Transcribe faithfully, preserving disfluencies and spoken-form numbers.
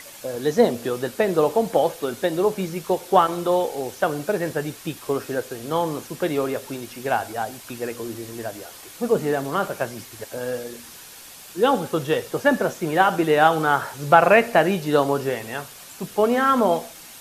eh, l'esempio del pendolo composto, del pendolo fisico, quando oh, siamo in presenza di piccole oscillazioni non superiori a quindici gradi, a pi greco di dieci gradi alti. Poi consideriamo un'altra casistica. Eh, vediamo questo oggetto, sempre assimilabile a una sbarretta rigida omogenea. Supponiamo